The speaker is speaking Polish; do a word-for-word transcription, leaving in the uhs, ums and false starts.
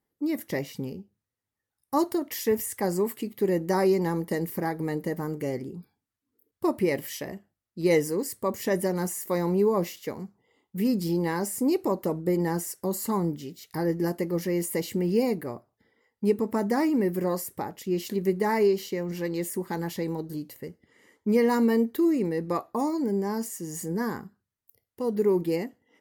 nie wcześniej. Oto trzy wskazówki, które daje nam ten fragment Ewangelii. Po pierwsze, Jezus poprzedza nas swoją miłością. Widzi nas nie po to, by nas osądzić, ale dlatego, że jesteśmy Jego. Nie popadajmy w rozpacz, jeśli wydaje się, że nie słucha naszej modlitwy. Nie lamentujmy, bo On nas zna. Po drugie,